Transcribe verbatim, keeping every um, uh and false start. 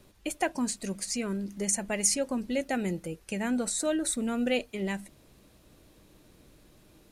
Esta construcción desapareció completamente, quedando solo su nombre en la